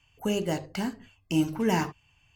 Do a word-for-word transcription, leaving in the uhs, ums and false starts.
kwegatta, enkulaakulana.